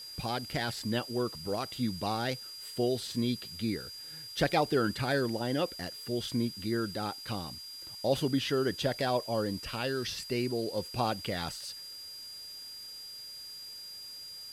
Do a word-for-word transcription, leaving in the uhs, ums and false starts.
Podcast Network, brought to you by Full Sneak Gear. Check out their entire lineup at full sneak gear dot com. Also be sure to check out our entire stable of podcasts